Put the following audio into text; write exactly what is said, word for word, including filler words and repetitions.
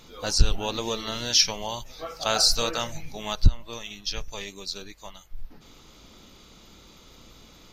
از اقبال بلند شما قصد دارم حکومتم رو اینجا پایه‌گذاری کنم.